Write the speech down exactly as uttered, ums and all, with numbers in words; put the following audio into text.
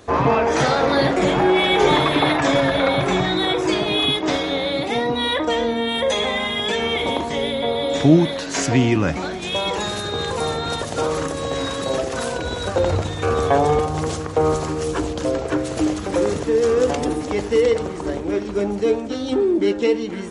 Put svile. Getir, getir, sen öl günden giyin bekeri biz.